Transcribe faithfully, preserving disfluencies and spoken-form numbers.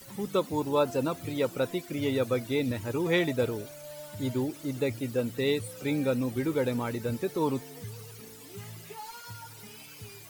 ಅಭೂತಪೂರ್ವ ಜನಪ್ರಿಯ ಪ್ರತಿಕ್ರಿಯೆಯ ಬಗ್ಗೆ ನೆಹರು ಹೇಳಿದರು. ಇದು ಇದ್ದಕ್ಕಿದ್ದಂತೆ ಸ್ಪ್ರಿಂಗ್ ಅನ್ನು ಬಿಡುಗಡೆ ಮಾಡಿದಂತೆ ತೋರುತ್ತಿದೆ.